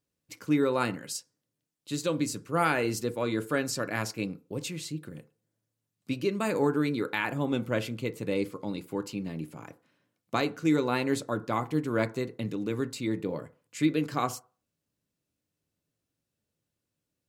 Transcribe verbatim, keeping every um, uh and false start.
clear aligners. Just don't be surprised if all your friends start asking, what's your secret? Begin by ordering your at-home impression kit today for only fourteen ninety-five. Byte clear aligners are doctor-directed and delivered to your door. Treatment costs